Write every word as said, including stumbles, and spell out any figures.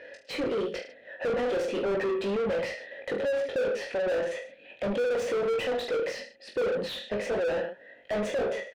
To eat, Her Majesty ordered the eunuchs to place plates for us, and gave us silver chopsticks, spoons, et cetera, and said